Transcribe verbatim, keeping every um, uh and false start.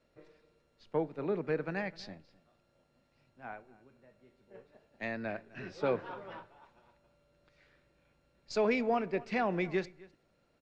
Spoke with a little bit of an accent. Now, wouldn't that get you, boys? And uh, so, so he wanted to tell me just